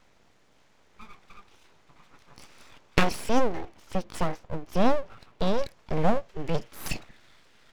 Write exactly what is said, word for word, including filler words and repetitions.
Афина, сейчас день и любить.